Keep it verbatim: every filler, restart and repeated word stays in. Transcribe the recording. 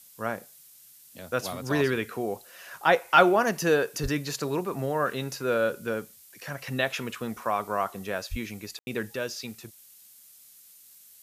Right. Yeah. That's, wow, that's really, awesome. really cool. I, I wanted to to dig just a little bit more into the the kind of connection between prog rock and jazz fusion, because to me there does seem to